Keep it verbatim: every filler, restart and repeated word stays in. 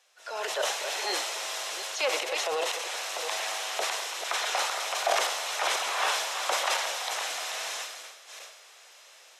D'accordo. Mm. Siediti, per favore.